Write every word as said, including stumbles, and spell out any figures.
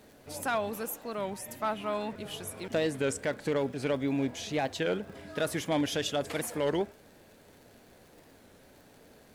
Całą, ze skórą, z twarzą i wszystkim. To jest deska, którą zrobił mój przyjaciel. Teraz już mamy sześć lat First Flooru.